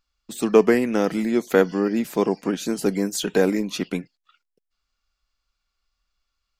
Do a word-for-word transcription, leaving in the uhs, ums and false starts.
Suda Bay in early February for operations against Italian shipping.